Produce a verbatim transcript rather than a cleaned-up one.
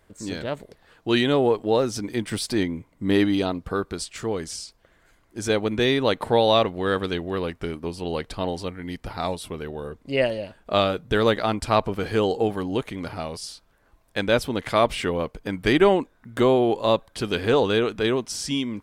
It's yeah. the devil. Well, you know what was an interesting, maybe on purpose choice is that when they like crawl out of wherever they were, like the, those little like tunnels underneath the house where they were. Yeah, yeah. Uh, they're like on top of a hill overlooking the house, and that's when the cops show up. And they don't go up to the hill. They don't. They don't seem